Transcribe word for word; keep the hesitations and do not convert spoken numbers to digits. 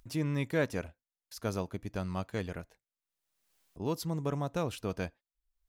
«Тинный катер», — сказал капитан МакЭллерот. Лоцман бормотал что-то,